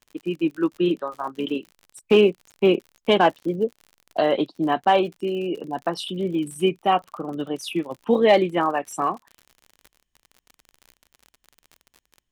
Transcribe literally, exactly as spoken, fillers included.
été développé dans un délai très, très, très rapide euh, et qui n'a pas été, n'a pas suivi les étapes que l'on devrait suivre pour réaliser un vaccin.